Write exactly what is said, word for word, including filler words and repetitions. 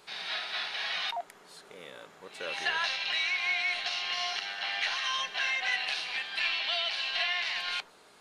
Scan. What's up here?